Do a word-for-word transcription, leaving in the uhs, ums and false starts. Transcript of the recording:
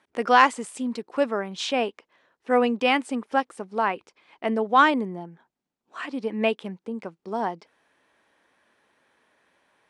The glasses seemed to quiver and shake, throwing dancing flecks of light, and the wine in them, why did it make him think of blood?